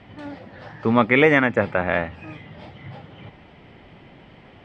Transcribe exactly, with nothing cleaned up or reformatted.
तुम अकेले जाना चाहता है?